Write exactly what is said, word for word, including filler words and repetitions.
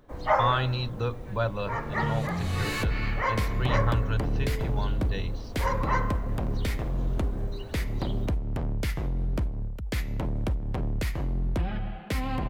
I need the weather in North Dakota in three hundred fifty-one days.